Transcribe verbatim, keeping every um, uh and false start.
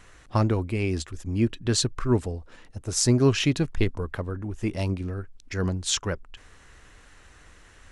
Hondo gazed with mute disapproval at the single sheet of paper covered with the angular German script.